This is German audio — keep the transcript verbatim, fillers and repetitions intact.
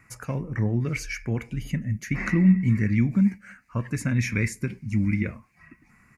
Pascal Rollers sportlichen Entwicklung in der Jugend hatte seine Schwester Julia.